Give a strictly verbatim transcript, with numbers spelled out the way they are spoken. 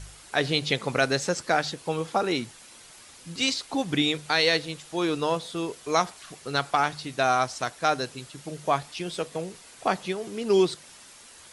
A gente tinha comprado essas caixas, como eu falei. Descobrimos, aí a gente foi o nosso, lá na parte da sacada tem tipo um quartinho, só que é um quartinho minúsculo.